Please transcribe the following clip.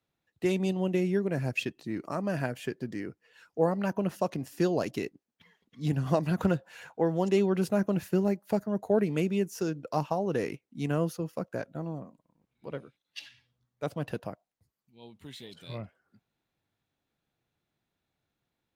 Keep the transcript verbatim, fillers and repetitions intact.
Damien, one day you're going to have shit to do. I'm going to have shit to do. Or I'm not going to fucking feel like it. You know, I'm not going to, or one day we're just not going to feel like fucking recording. Maybe it's a, a holiday, you know, so fuck that. No, no, no, whatever. That's my TED Talk. Well, we appreciate that.